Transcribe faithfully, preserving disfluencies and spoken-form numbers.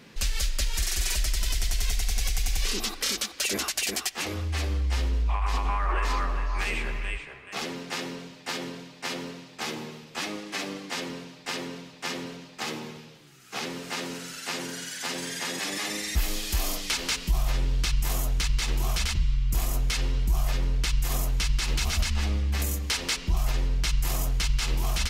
Drop, drop. Measure, measure, measure.